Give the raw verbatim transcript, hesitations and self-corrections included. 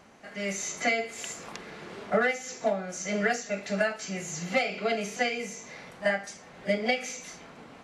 The state's response in respect to that is vague when it says that the next